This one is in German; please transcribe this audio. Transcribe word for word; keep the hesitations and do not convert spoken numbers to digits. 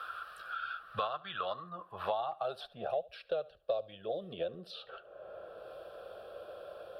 Babylon war als die Hauptstadt Babyloniens